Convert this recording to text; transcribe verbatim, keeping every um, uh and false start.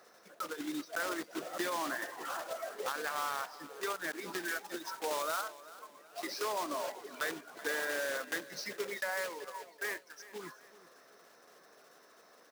del Ministero dell'Istruzione alla sezione rigenerazione scuola ci sono venticinquemila euro per ciascun